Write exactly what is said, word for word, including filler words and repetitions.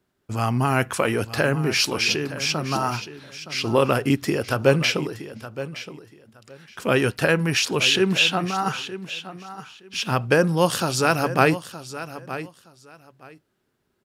ואמר כבר יותר משלושים שנה שלא ראיתי את הבן שלי. כבר יותר משלושים שנה שהבן לא חזר הביתה.